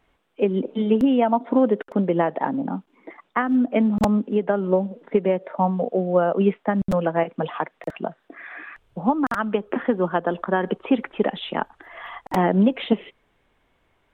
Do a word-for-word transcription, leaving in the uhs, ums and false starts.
اللي هي مفروض تكون بلاد آمنة، أم إنهم يضلوا في بيتهم ويستنوا لغاية ما الحرب تخلص. وهم عم بيتخذوا هذا القرار بتصير كتير أشياء. بنكشف